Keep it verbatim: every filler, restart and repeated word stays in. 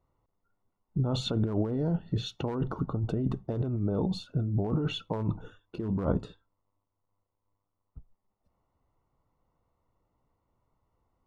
Nassagaweya historically contained Eden Mills and borders on Kilbride.